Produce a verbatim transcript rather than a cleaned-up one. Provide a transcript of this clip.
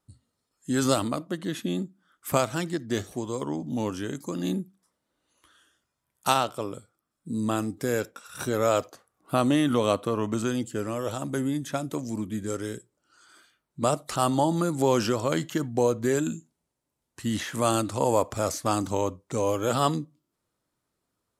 یه زحمت بکشین، فرهنگ دهخدا رو مراجعه کنین. عقل، منطق، خرد، همه این لغت‌ها رو بذارین کنار هم، ببینین چند تا ورودی داره. بعد تمام واژه‌هایی که با دل پیشوندها و پسوندها داره هم